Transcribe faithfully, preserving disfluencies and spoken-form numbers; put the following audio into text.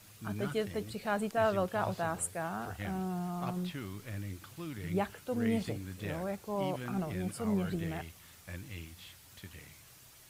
A teď, je, teď přichází ta velká otázka, um, jak to měřit, jo? Jako, ano, něco měříme.